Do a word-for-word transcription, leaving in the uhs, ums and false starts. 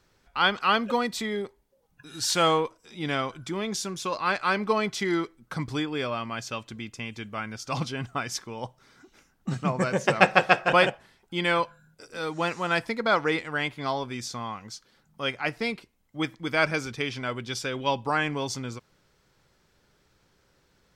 I'm I'm going to, so, you know, doing some, so I, I'm going to completely allow myself to be tainted by nostalgia in high school and all that stuff. But, you know, uh, when when I think about ra- ranking all of these songs, like, I think with without hesitation, I would just say, well, Brian Wilson is